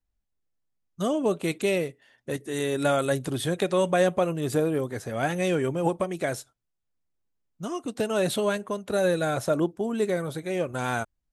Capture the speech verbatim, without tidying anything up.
No, porque es que este, la, la instrucción es que todos vayan para la universidad, digo, que se vayan ellos, yo me voy para mi casa. No, que usted no, eso va en contra de la salud pública, que no sé qué yo, nada.